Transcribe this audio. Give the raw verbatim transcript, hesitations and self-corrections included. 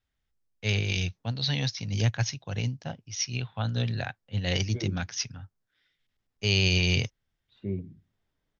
Eh, ¿cuántos años tiene? Ya casi cuarenta y sigue jugando en la, en la élite Sí, máxima. Eh, sí.